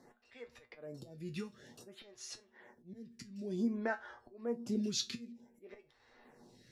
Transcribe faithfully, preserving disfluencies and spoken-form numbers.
كيف ذكرن جا فيديو لكن سن منت المهمة ومنت مشكل